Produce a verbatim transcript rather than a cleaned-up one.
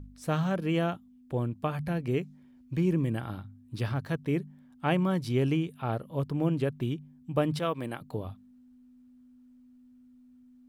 ᱥᱟᱦᱟᱨ ᱨᱮᱭᱟᱜ ᱯᱳᱱ ᱯᱟᱦᱴᱟ ᱜᱮ ᱵᱤᱨ ᱢᱮᱱᱟᱜᱼᱟ, ᱡᱟᱦᱟᱸ ᱠᱷᱟᱹᱛᱤᱨ ᱟᱭᱢᱟ ᱡᱤᱭᱟᱹᱞᱤ ᱟᱨ ᱚᱛᱢᱚᱱ ᱡᱟᱹᱛᱤ ᱵᱟᱧᱪᱟᱣ ᱢᱮᱱᱟᱜ ᱠᱚᱣᱟ ᱾